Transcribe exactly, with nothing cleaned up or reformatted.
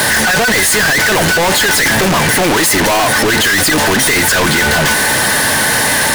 艾巴尼斯喺吉隆坡出席東盟峰會時話，會聚焦本地就業。